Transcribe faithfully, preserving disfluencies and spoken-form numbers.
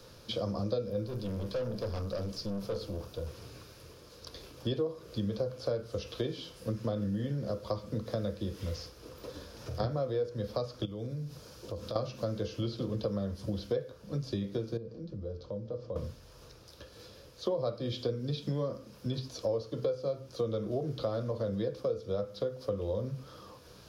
ich am anderen Ende die Mutter mit der Hand anziehen versuchte. Jedoch die Mittagszeit verstrich und meine Mühen erbrachten kein Ergebnis. Einmal wäre es mir fast gelungen, doch da sprang der Schlüssel unter meinem Fuß weg und segelte in den Weltraum davon. So hatte ich denn nicht nur nichts ausgebessert, sondern obendrein noch ein wertvolles Werkzeug verloren